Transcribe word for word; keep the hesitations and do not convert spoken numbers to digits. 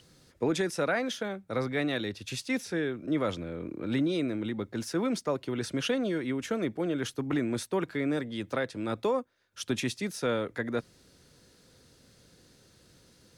Получается, раньше разгоняли эти частицы, неважно, линейным либо кольцевым, сталкивали с мишенью, и ученые поняли, что, блин, мы столько энергии тратим на то, что частица, когда